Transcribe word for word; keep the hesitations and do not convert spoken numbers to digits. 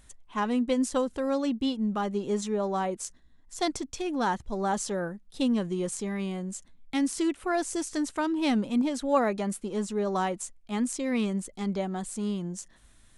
having been so thoroughly beaten by the Israelites, sent to Tiglath-Pileser, king of the Assyrians, and sued for assistance from him in his war against the Israelites and Syrians and Damascenes.